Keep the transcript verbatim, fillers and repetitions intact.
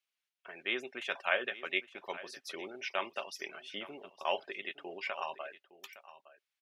Ein wesentlicher Teil der verlegten Kompositionen stammte aus den Archiven und brauchte editorische Arbeit.